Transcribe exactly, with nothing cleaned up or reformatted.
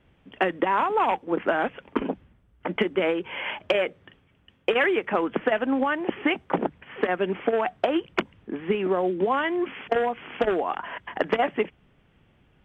a dialogue with us today at area code seven one six, seven four eight, zero one four four. That's if